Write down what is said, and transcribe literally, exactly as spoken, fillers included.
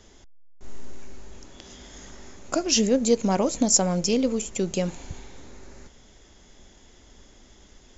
как живет дед мороз на самом деле в устюге